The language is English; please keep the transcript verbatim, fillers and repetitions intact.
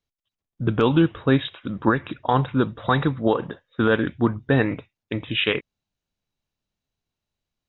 The builder placed the brick onto the plank of wood so that it would bend into shape.